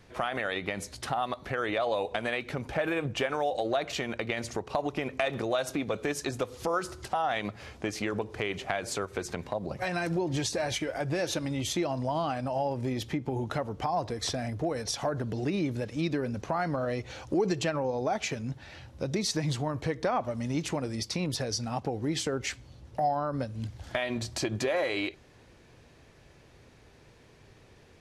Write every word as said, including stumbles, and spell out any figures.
primary against Tom Perriello, and then a competitive general election against Republican Ed Gillespie. But this is the first time this yearbook page has surfaced in public. And I will just ask you this. I mean, you see online all of these people who cover politics saying, boy, it's hard to believe that either in the primary or the general election that these things weren't picked up. I mean, each one of these teams has an Oppo research arm. And, and today,